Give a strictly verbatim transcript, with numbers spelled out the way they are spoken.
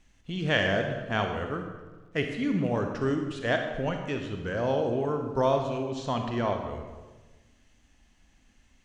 He had, however, a few more troops at Point Isabel or Brazos Santiago.